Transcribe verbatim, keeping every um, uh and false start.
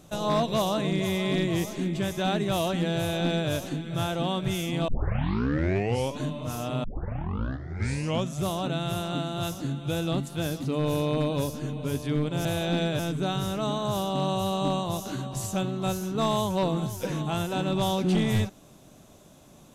آقایی که دریای مرا میاد نیازدارم به لطف تو به جون زهرا صلی الله علی الباکی.